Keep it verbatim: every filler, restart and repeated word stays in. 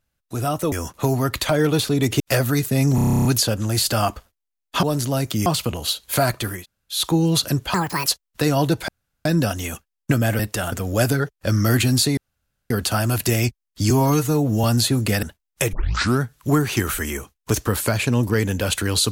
Without the you, who work tirelessly to keep everything would suddenly stop. Ones like you, hospitals, factories, schools, and power plants, they all depend on you. No matter it done, the weather, emergency, or time of day, you're the ones who get it. At Grainger, we're here for you with professional-grade industrial support.